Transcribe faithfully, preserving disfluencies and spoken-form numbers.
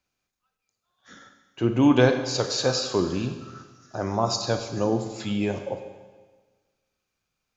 To do that successfully, I must have no fear of